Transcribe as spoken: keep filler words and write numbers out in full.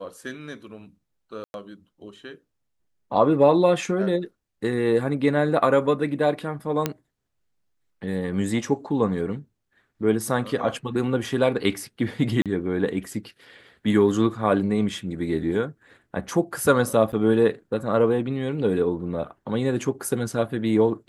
var. Senin ne durumda abi o şey? Abi vallahi Yani şöyle e, hani genelde arabada giderken falan e, müziği çok kullanıyorum. Böyle sanki aha. açmadığımda bir şeyler de eksik gibi geliyor. Böyle eksik bir yolculuk halindeymişim gibi geliyor. Yani çok kısa mesafe böyle zaten arabaya binmiyorum da öyle olduğunda. Ama yine de çok kısa mesafe bir yol